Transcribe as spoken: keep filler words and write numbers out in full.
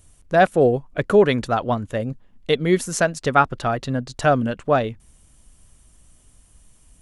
Therefore, according to that one thing, it moves the sensitive appetite in a determinate way.